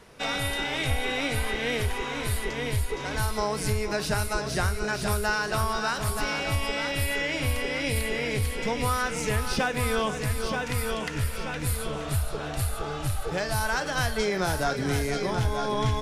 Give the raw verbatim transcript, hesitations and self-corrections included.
نمازی بشم جنت و لعلا وقتی تو مؤذن شدی و پدرت علی مدد میگم